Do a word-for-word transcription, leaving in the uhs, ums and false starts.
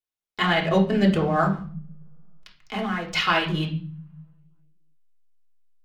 and I'd open the door and I tidied